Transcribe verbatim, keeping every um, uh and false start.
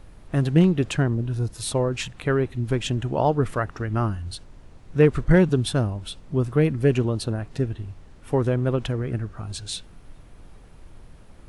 and being determined that the sword should carry conviction to all refractory minds, they prepared themselves, with great vigilance and activity, for their military enterprises.